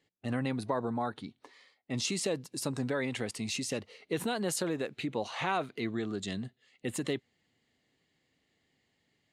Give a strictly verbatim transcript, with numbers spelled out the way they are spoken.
and her name was Barbara Markey. And she said something very interesting. She said, it's not necessarily that people have a religion, it's that they